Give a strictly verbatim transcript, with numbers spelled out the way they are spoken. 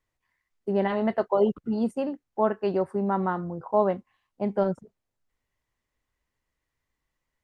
Si bien a mí me tocó difícil porque yo fui mamá muy joven. Entonces,